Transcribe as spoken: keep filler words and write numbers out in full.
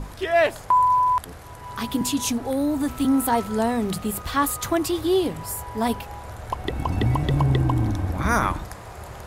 Yes! I can teach you all the things I've learned these past twenty years, like... Wow.